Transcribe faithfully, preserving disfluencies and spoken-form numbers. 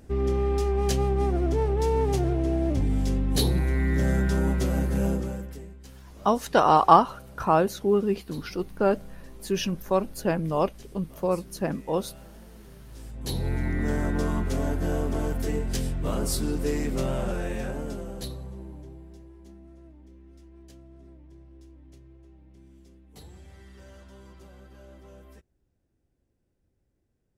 Auf der A acht Karlsruhe Richtung Stuttgart zwischen Pforzheim Nord und Pforzheim Ost